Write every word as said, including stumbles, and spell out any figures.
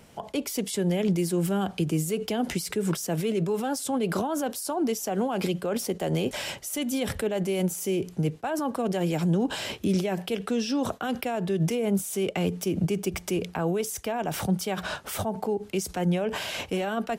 exceptionnel des ovins et des équins, puisque vous le savez, les bovins sont les grands absents des salons agricoles cette année. C'est dire que la D N C n'est pas encore derrière nous. Il y a quelques jours, un cas de D N C a été détecté à Huesca, à la frontière franco-espagnole, et a impacté